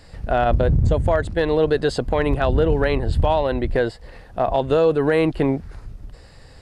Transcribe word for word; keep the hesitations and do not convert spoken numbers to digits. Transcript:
Uh, but so far it's been a little bit disappointing how little rain has fallen, because uh, although the rain can